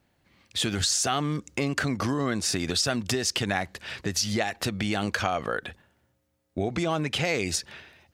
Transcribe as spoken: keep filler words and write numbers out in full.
So there's some incongruency, there's some disconnect that's yet to be uncovered. We'll be on the case.